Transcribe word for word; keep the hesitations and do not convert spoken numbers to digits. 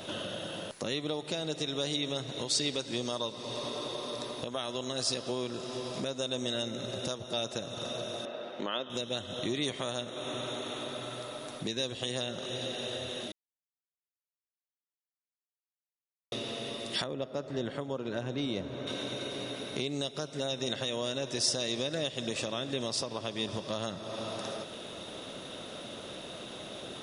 طيب لو كانت البهيمة أصيبت بمرض، فبعض الناس يقول بدلا من أن تبقى معذبة يريحها بذبحها حول قتل الحمر الأهلية. إن قتل هذه الحيوانات السائبة لا يحل شرعا لما صرح به الفقهاء.